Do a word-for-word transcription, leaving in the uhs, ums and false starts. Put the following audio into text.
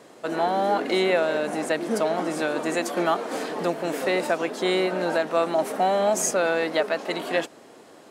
Et euh, des habitants, des, euh, des êtres humains. Donc on fait fabriquer nos albums en France, il euh, n'y a pas de pelliculage.